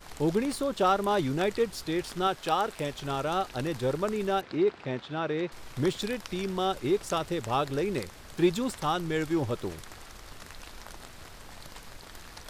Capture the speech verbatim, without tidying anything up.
ઓગણીસસો ચારમાં યુનાઇટેડ સ્ટેટ્સના ચાર ખેંચનારા અને જર્મનીના એક ખેંચનારે મિશ્રિત ટીમમાં એક સાથે ભાગ લઈને ત્રીજું સ્થાન મેળવ્યું હતું.